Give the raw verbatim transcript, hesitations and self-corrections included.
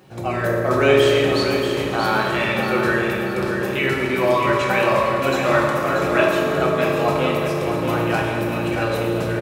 Our, our road shoes, uh, and over, over here we do all of our trail, most of our, our reps, helping walk in, my guy, trail shoes.